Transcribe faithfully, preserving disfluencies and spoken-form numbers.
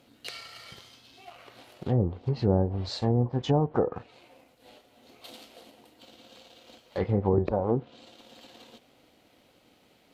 Man, he's even singing the Joker. A K forty-seven.